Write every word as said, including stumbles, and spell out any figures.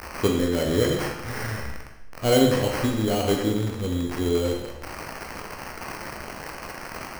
von länger her ist. Allerdings auch viele Jahre ging und äh,